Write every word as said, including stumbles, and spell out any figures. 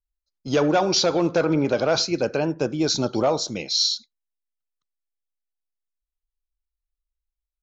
Hi haurà un segon termini de gràcia de trenta dies naturals més.